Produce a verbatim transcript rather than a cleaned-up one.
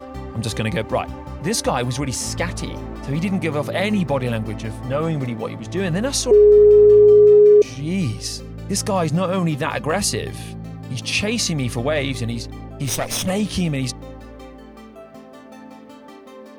I'm just going to go, right, this guy was really scatty, so he didn't give off any body language of knowing really what he was doing. Then I saw, jeez, this guy's not only that aggressive, he's chasing me for waves, and he's he's like snaking him, and he's